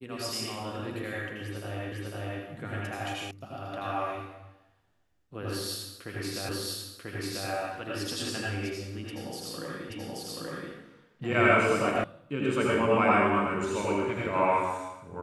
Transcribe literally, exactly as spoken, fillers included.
you know, seeing all of the characters that I that I grown attached uh, die was pretty sad. Pretty sad, but it's just an amazingly told story. Told story. Yeah, it was like yeah, just like one by one, they were slowly picked off, or